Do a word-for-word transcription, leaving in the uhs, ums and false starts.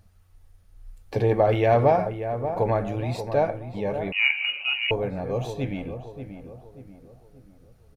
Treballava com a jurista i arribà a governador civil.